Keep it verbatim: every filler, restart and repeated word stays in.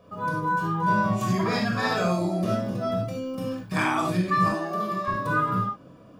Sheep in the meadow, cows in the corn.